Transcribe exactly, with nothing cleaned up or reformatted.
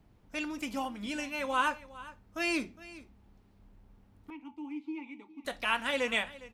เฮ้ยแล้วมึงจะยอมอย่างนี้เลยไงวะเฮ้ยไม่ทำตัวให้เหี้ยอย่างนี้เดี๋ยวกูจัดการให้เลยเนี่ย